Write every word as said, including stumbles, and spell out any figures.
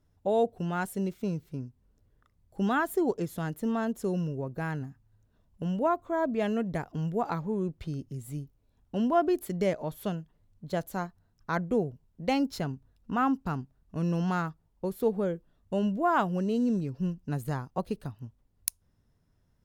ɔwɔ Kumasi ne finfin. Kumasi wɔ Esuantemantew mu wɔ Ghana. Mboa korabea no da mboa ahorow pii ezi. Mboa bi te dɛ ɔson, gyata, ado, denkyem, mampam, nnoma, osohor, mboa a hɔn enyim yɛ hu na dza ɔkeka ho.